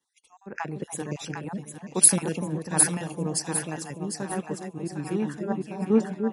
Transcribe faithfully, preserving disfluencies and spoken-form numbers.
علیرضا رشیدیان، استاندار محترم خراسان رضوی صدر گفتگوی ویژه خبری امروز